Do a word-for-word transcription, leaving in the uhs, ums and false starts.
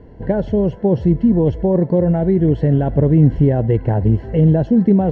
Casos positivos por coronavirus en la provincia de Cádiz. En las últimas